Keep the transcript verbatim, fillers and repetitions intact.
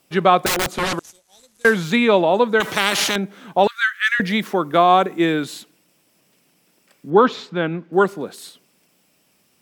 about that whatsoever. So all of their zeal, all of their passion, all of their energy for God is worse than worthless.